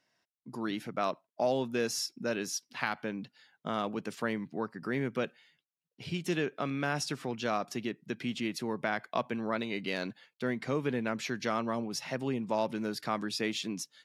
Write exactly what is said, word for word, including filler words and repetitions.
grief about all of this that has happened uh, with the framework agreement, but he did a, a masterful job to get the P G A Tour back up and running again during COVID. And I'm sure Jon Rahm was heavily involved in those conversations